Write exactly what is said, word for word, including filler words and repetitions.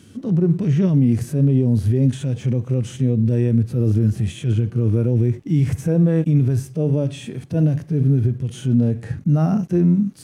w dobrym poziomie i chcemy ją zwiększać. Rokrocznie oddajemy coraz więcej ścieżek rowerowych i chcemy inwestować w ten aktywny wypoczynek na tym,